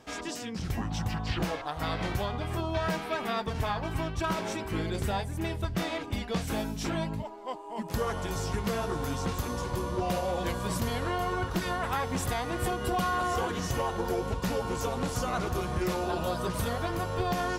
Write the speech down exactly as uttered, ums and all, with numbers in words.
I have a wonderful wife, I have a powerful job. She criticizes me for being egocentric. You practice your mannerisms into the wall. If this mirror were clear, I'd be standing so tall. I saw you stop her over clovers on the side of the hill. I was observing the birds